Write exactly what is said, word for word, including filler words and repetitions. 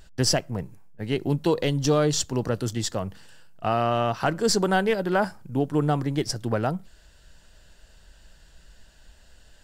the segment. Okay, untuk enjoy sepuluh peratus diskaun. Uh, harga sebenarnya adalah dua puluh enam ringgit satu balang.